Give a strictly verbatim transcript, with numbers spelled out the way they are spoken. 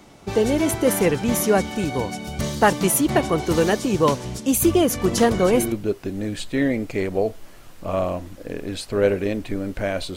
Tener este servicio activo. Participa con tu donativo y sigue escuchando este. That the new steering cable uh, is threaded into and passes